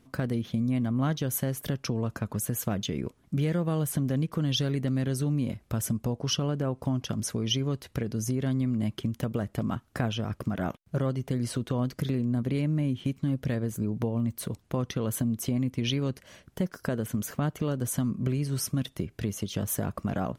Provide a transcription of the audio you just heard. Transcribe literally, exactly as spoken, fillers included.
kada ih je njena mlađa sestra čula kako se svađaju. Vjerovala sam da niko ne želi da me razumije, pa sam pokušala da okončam svoj život predoziranjem nekim tabletama, kaže Akmaral. Roditelji su to otkrili na vrijeme i hitno je prevezli u bolnicu. Počela sam cijeniti život tek kada sam shvatila da sam blizu smrti, prisjeća se Akmaral.